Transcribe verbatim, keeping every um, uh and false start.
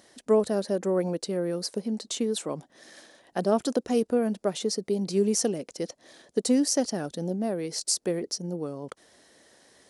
brought out her drawing materials for him to choose from, and after the paper and brushes had been duly selected, the two set out in the merriest spirits in the world.